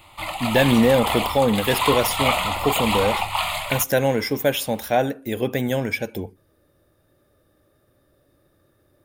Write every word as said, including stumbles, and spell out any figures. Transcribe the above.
Daminet entreprend une restauration en profondeur, installant le chauffage central et repeignant le château.